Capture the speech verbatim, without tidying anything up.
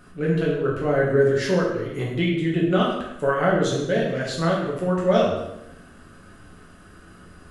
Linton replied rather shortly, "Indeed you did not, for I was in bed last night before twelve."